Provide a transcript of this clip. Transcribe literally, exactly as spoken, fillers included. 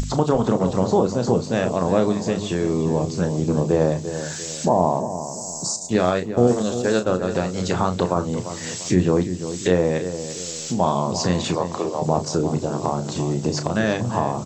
もちろんもちろんもちろん、そうですね、そうですね。あの、外国人選手は常にいるので、まあ、試合、ホームの試合だったら大体にじはんとかに球場行って、まあ、選手が来るのを待つみたいな感じですかね。はい。